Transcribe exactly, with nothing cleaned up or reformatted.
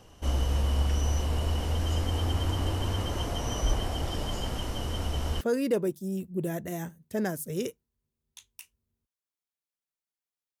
Fari da baƙi guda ɗaya tana tsaye.